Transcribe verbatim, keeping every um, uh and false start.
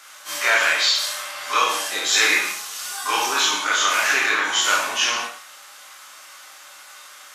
Guys. Go, ¿en serio? Goku es un personaje que me gusta mucho.